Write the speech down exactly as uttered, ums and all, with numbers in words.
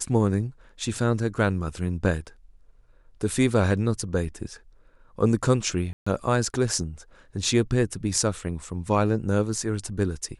Next morning, she found her grandmother in bed. The fever had not abated. On the contrary, her eyes glistened, and she appeared to be suffering from violent nervous irritability.